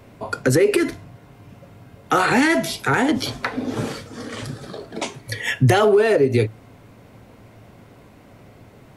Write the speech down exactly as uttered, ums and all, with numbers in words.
زي كده. اه عادي عادي، ده وارد يا